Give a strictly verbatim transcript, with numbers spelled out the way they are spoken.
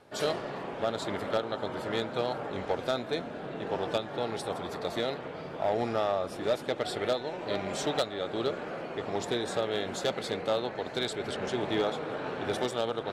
Van a significar un acontecimiento importante y por lo tanto nuestra felicitación a una ciudad que ha perseverado en su candidatura, que como ustedes saben se ha presentado por tres veces consecutivas y después de no haberlo